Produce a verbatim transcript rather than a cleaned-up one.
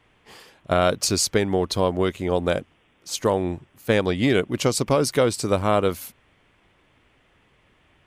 uh, to spend more time working on that strong family unit, which I suppose goes to the heart of